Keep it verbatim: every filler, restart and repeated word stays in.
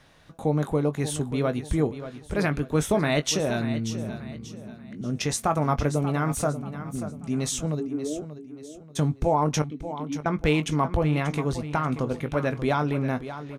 come quello che subiva di più. Per esempio in questo match non c'è stata una predominanza di nessuno di nessuno c'è un po' a un certo punto Rampage, ma poi neanche così tanto, perché poi Darby Allin